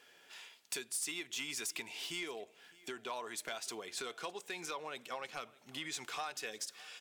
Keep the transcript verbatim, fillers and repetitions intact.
to see if Jesus can heal their daughter who's passed away. So a couple of things I want to I want to kind of give you some context.